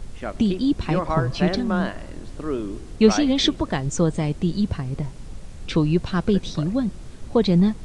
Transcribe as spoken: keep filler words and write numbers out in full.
第一排恐惧症吗？有些人是不敢坐在第一排的，出于怕被提问，或者呢